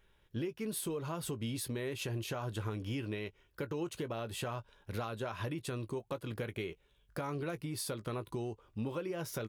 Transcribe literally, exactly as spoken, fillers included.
لیکن سولہ سو بیس میں شہنشاہ جہانگیر نے کٹوچ کے بادشاہ راجہ ہری چند کو قتل کر کے کانگڑا کی سلطنت کو مغلیہ سلطنت